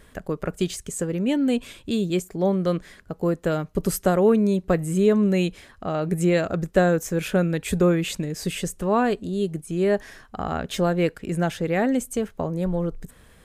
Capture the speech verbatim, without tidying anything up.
такой практически современный, и есть Лондон какой-то потусторонний, подземный, где обитают совершенно чудовищные существа, и где человек из нашей реальности вполне может